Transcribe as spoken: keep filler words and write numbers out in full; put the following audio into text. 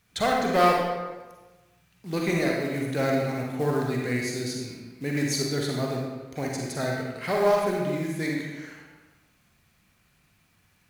talked about looking at what you've done on a quarterly basis, and maybe it's, there's some other points in time, but how often do you think